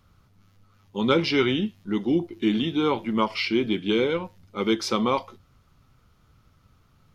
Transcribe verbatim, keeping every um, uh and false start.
En Algérie, le groupe est leader du marché des bières avec sa marque.